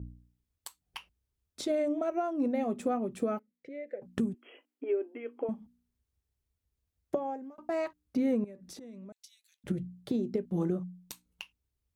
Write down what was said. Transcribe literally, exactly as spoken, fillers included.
Ceng ma rangine ocwak ocwak tye ka tuc i odiko pol mapek tye i nget ceng ma tye ka tuc ki ite polo.